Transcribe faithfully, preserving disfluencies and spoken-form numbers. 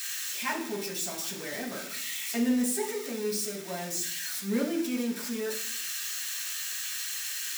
catapult yourself to wherever. And then the second thing we said was really getting clear